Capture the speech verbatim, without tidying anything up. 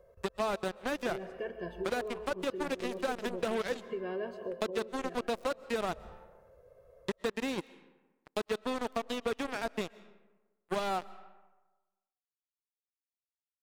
اعتقادا نجا، ولكن قد يكون الإنسان عنده علم، قد يكون متفكرا بالتدريس، قد يكون خطيب جمعة